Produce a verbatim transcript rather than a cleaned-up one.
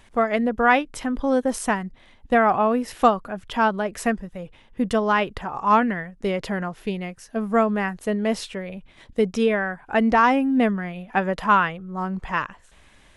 For in the bright temple of the sun there are always folk of childlike sympathy who delight to honor the eternal phoenix of romance and mystery, the dear, undying memory of a time long past.